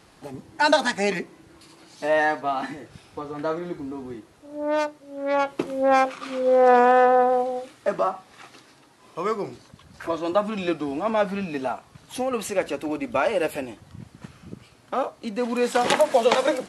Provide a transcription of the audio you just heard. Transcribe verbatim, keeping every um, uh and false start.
Anda tak kiri. Eh, bah, pas anda beli kundo boy. Eh, bah, apa kum? Pas anda beli le do, ngama beli le la. Semua lu bisa kacau tu di bayar refene. Ah, ide buruk sah. Apa pas anda beli?